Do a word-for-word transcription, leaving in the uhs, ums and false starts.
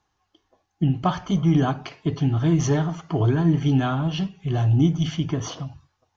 Une partie du lac est une réserve pour l'alevinage et la nidification.